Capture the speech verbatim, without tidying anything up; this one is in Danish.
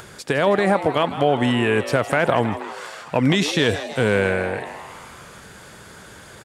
Det er jo det her program, hvor vi øh, tager fat om, om niche... Øh,